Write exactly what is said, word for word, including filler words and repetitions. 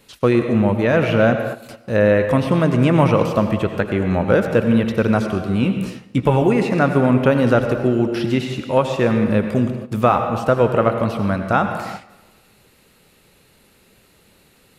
w swojej umowie, że konsument nie może odstąpić od takiej umowy w terminie czternastu dni i powołuje się na wyłączenie z artykułu trzydzieści osiem punkt dwa ustawy o prawach konsumenta,